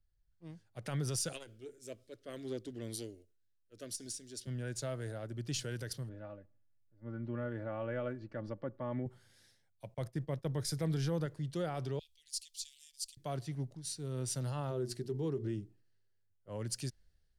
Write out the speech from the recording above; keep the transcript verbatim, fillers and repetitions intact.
Hmm. A tam zase ale zaplet pámu za tu bronzovou. Jo, tam si myslím, že jsme měli třeba vyhrát. Kdyby ty Švedy, tak jsme vyhráli. Tak jsme ten turnaj vyhráli, ale říkám, zaplet pámu. A pak ty parta, pak se tam drželo takový to jádro. Vždycky přijeli vždycky pár těch kluků z S N H, vždycky to bylo dobrý. Jo, vždycky